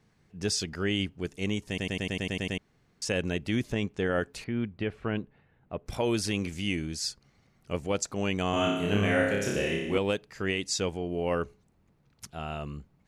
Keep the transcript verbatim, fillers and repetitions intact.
disagree with anything said, and I do think there are two different opposing views of what's going on in America today. Will it create civil war? Um,